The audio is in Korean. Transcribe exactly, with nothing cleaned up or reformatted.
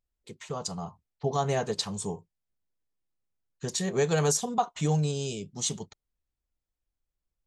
게 필요하잖아. 보관해야 될 장소. 그렇지? 왜 그러면 선박 비용이 무시 못